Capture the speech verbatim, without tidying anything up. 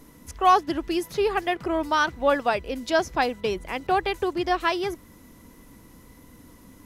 It's crossed the rupees three hundred crore mark worldwide in just five days and touted to be the highest